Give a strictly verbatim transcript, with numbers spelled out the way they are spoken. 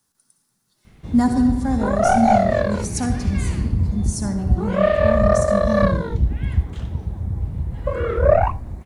Nothing further is known with certainty concerning him or his companion.